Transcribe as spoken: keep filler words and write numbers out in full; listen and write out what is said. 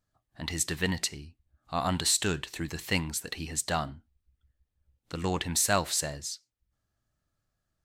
and his divinity are understood through the things that he has done. The Lord himself says,